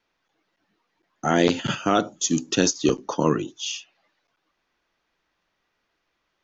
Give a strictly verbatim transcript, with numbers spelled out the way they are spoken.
I had to test your courage.